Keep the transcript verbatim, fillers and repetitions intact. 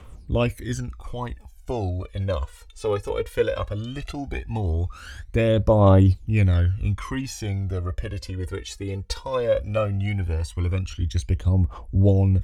life isn't quite full enough. So I thought I'd fill it up a little bit more, thereby, you know, increasing the rapidity with which the entire known universe will eventually just become one